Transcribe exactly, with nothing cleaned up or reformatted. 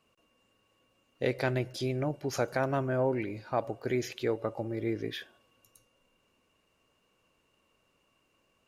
Έκανε κείνο που θα κάναμε όλοι, αποκρίθηκε ο Κακομοιρίδης.